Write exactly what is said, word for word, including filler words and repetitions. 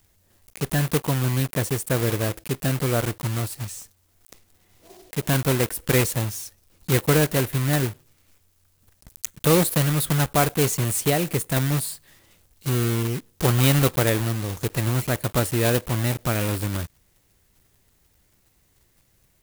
¿Qué tanto comunicas esta verdad? ¿Qué tanto la reconoces? ¿Qué tanto la expresas? Y acuérdate, al final, todos tenemos una parte esencial que estamos eh, poniendo para el mundo, que tenemos la capacidad de poner para los demás.